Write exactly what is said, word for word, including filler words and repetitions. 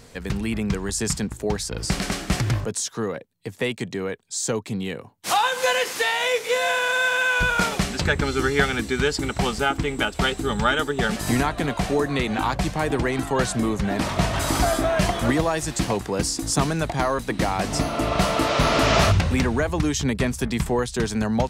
have been leading the resistant forces. But screw it. If they could do it, so can you. I'm gonna save you! This guy comes over here, I'm gonna do this, I'm gonna pull a zafting bats right through him, right over here. You're not gonna coordinate and occupy the rainforest movement, realize it's hopeless, summon the power of the gods, lead a revolution against the deforesters and their multi